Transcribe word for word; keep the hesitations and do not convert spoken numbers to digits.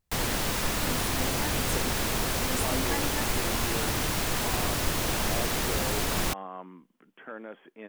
Um, turn us in